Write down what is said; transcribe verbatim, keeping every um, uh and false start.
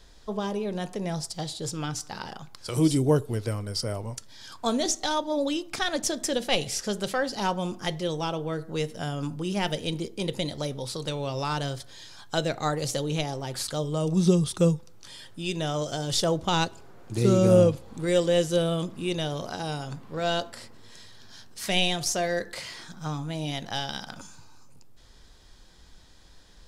Nobody or nothing else. That's just my style. So who'd you work with on this album? On this album, we kind of took to the face because the first album I did a lot of work with. Um, we have an ind independent label, so there were a lot of other artists that we had, like Skolo, what's up, Sko? You know, uh, Showpac, there you go. Realism, you know, um, Ruck, Fam Cirque. Oh man. Uh,